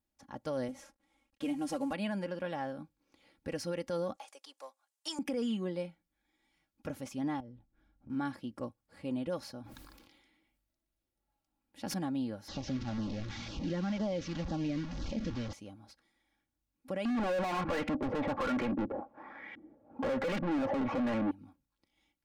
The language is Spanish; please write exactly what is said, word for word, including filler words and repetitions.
a todos quienes nos acompañaron del otro lado, pero sobre todo a este equipo increíble, profesional, mágico, generoso. Ya son amigos, ya son familia. Y la manera de decirles también esto que decíamos. Por ahí no lo vemos por este proceso por un tiempito. Por el teléfono lo estoy diciendo ahí mismo.